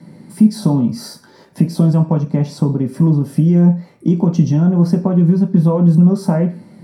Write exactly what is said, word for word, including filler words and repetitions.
Ficções. Ficções é um podcast sobre filosofia e cotidiano, e você pode ouvir os episódios no meu site,